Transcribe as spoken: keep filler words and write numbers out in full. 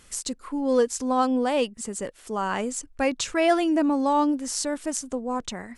to cool its long legs as it flies by trailing them along the surface of the water.